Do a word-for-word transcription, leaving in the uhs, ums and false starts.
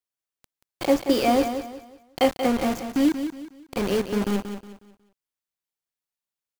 S T S, F N S P, and A P E.